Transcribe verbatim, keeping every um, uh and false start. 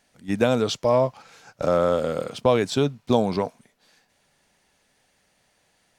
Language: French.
Il est dans le sport, euh, sport-études, plongeon.